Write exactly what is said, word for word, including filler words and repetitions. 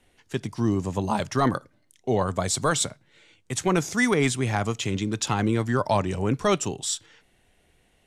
fit the groove of a live drummer, or vice versa. It's one of three ways we have of changing the timing of your audio in Pro Tools.